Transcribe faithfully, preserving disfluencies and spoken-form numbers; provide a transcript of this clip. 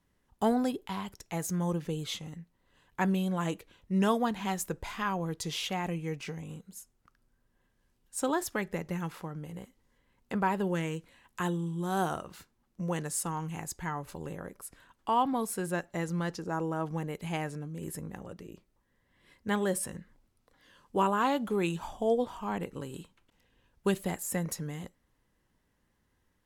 only act as motivation. I mean, like, no one has the power to shatter your dreams. So let's break that down for a minute. And by the way, I love when a song has powerful lyrics, almost as, as much as I love when it has an amazing melody. Now listen, while I agree wholeheartedly with that sentiment,